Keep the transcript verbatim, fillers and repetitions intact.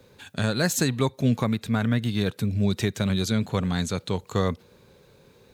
Lesz egy blokkunk, amit már megígértünk múlt héten, hogy az önkormányzatok